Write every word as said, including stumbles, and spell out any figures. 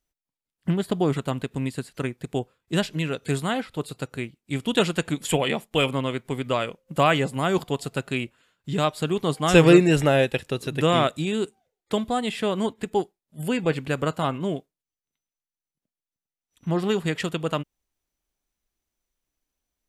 І ми з тобою вже там, типу, місяці три, типу, і знаєш, Міша, ти ж знаєш, хто це такий? І тут я вже такий, все, я впевнено відповідаю. Да, я знаю, хто це такий. Я абсолютно знаю. Це ви вже... не знаєте, хто це такий. Да, і в тому плані, що, ну, типу, вибач, бля, братан, ну, можливо, якщо в тебе там